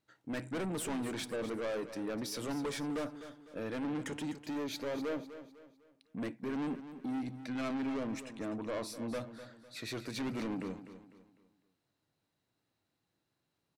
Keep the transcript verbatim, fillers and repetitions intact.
McLaren da son yarışlarda gayet iyi. Yani biz sezon başında e, Renault'un kötü gittiği yarışlarda McLaren'ın iyi gittiği dönemleri görmüştük. Yani burada aslında şaşırtıcı bir durumdu.